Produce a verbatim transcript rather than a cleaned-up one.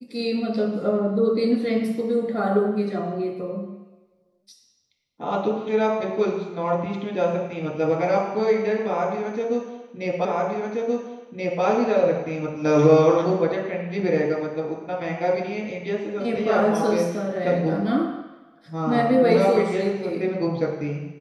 कि मतलब अ, दो तीन फ्रेंड्स को भी उठा लूंगी जाऊंगी तो। हाँ तो फिर आप बिल्कुल नॉर्थ ईस्ट में जा सकती हैं। मतलब अगर आपको इंडिया के बाहर भी जाना चाहे तो नेपाल तो नेपाल भी जा सकती हैं। मतलब और वो बजट फ्रेंडली भी रहेगा, मतलब उतना महंगा भी नहीं है, इंडिया से सस्ते ही आप नेपाल वहाँ पे सस्ता सब रहेगा घूम। ना। मैं हाँ भी वही पूरा आप सोच इंडिया रही से थी। सस्ते में घूम सकती हैं।